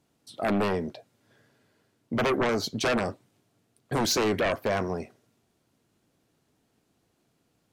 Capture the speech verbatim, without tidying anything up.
unnamed. But it was Jenna who saved our family.